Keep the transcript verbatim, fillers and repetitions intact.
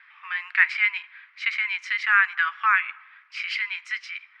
我们感谢你，谢谢你赐下你的话语，启示你自己，